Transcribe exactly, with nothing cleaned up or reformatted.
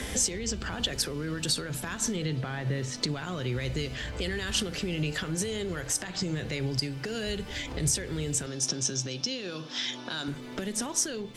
A series of projects where we were just sort of fascinated by this duality, right? The, the international community comes in, we're expecting that they will do good, and certainly in some instances they do. Um, but it's also